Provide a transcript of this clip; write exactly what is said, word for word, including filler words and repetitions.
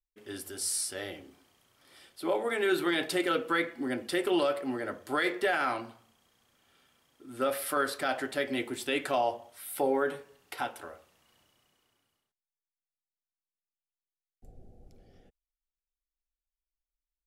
is the same. So what we're going to do is we're going to take a break, we're going to take a look and we're going to break down the first quatre technique, which they call forward quatre.